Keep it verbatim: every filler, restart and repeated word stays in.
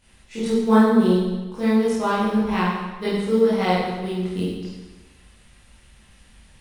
She took one leap, clearing a spot in the path, then flew ahead with winged feet.